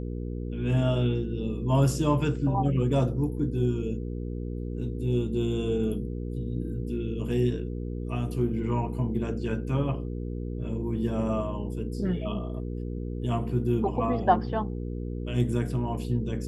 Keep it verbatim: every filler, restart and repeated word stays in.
Ben, euh, moi aussi, en fait, moi, je regarde beaucoup de, de, de, de ré- un truc du genre comme Gladiator, euh, où il y a, en fait, il y Hmm. a, il y a un peu de Beaucoup plus bras. d'action. Exactement, un film d'action.